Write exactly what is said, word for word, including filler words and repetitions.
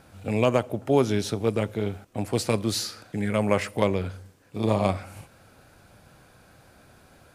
în lada cu poze să văd dacă am fost adus când eram la școală la